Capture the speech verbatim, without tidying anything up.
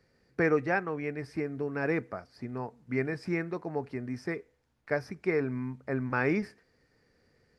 pero ya no viene siendo una arepa, sino viene siendo como quien dice casi que el, el maíz